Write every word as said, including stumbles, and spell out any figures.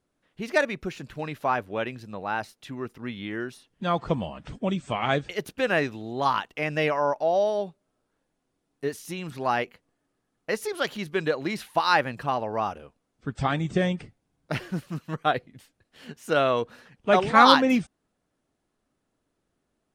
He's got to be pushing twenty-five weddings in the last two or three years. Now, come on, twenty-five? It's been a lot, and they are all, it seems like, it seems like he's been to at least five in Colorado. For Tiny Tank? Right. So, like how lot. many